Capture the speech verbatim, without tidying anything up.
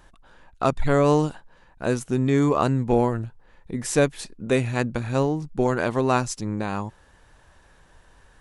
apparel as the new unborn, except they had beheld born everlasting now.